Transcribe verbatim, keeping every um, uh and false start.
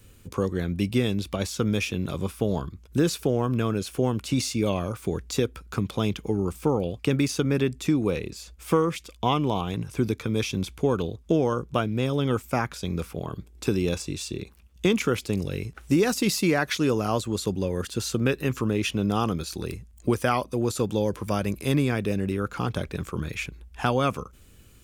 program begins by submission of a form. This form, known as Form T C R for tip, complaint, or referral, can be submitted two ways. First, online through the Commission's portal, or by mailing or faxing the form to the S E C. Interestingly, the S E C actually allows whistleblowers to submit information anonymously without the whistleblower providing any identity or contact information. However,